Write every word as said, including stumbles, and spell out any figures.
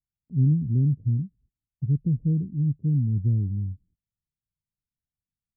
ᱮᱱᱮᱡ ᱞᱮᱱᱠᱷᱟᱱ ᱡᱚᱛᱚ ᱦᱚᱲ ᱤᱧ ᱠᱚ ᱢᱚᱡᱟᱭᱤᱧᱟ।